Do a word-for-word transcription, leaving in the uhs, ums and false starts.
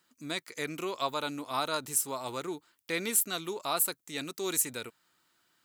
ಮೆಕ್ ಎನ್ರೋ ಅವರನ್ನು ಆರಾಧಿಸುವ ಅವರು ಟೆನಿಸ್ನಲ್ಲೂ ಆಸಕ್ತಿಯನ್ನು ತೋರಿಸಿದರು.